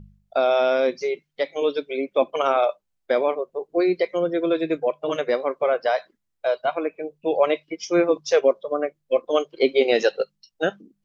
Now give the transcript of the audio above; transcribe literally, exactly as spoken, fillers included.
আহ, যে টেকনোলজি গুলি তখন আহ, ব্যবহার হতো, ওই টেকনোলজি গুলো যদি বর্তমানে ব্যবহার করা যায়, আহ, তাহলে কিন্তু অনেক কিছুই হচ্ছে বর্তমানে বর্তমানকে এগিয়ে নিয়ে যেত, ঠিক না?